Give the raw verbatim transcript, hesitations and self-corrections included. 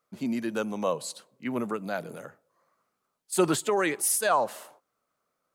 he needed them the most. You wouldn't have written that in there. So the story itself